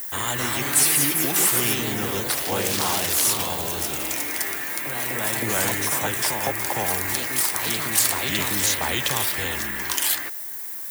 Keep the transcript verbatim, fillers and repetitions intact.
Alle gibt's viel aufregendere Träume als zu Hause. Weil du falsch Popcorn, jeden weiter pennen.